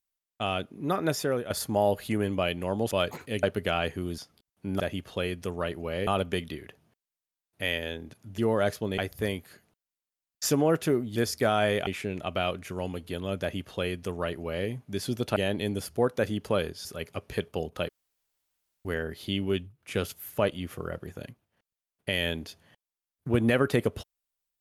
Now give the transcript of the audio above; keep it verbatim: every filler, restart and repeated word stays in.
Uh, not necessarily a small human by normal, but a type of guy who's not, that he played the right way, not a big dude. And your explanation, I think, similar to this guy about Jarome Iginla, that he played the right way. This was the type, again, in the sport that he plays, like a pit bull type, where he would just fight you for everything and would never take a